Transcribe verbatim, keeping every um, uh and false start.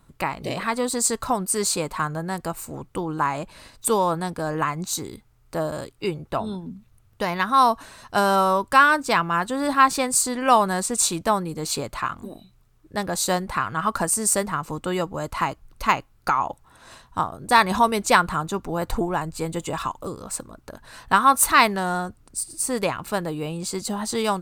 概念，它就是是控制血糖的那个幅度来做那个燃脂的运动。嗯，对，然后呃，刚刚讲嘛，就是他先吃肉呢，是启动你的血糖，那个升糖，然后可是升糖幅度又不会太太高。哦，这样你后面降糖就不会突然间就觉得好饿什么的。然后菜呢是两份的原因是，就它是用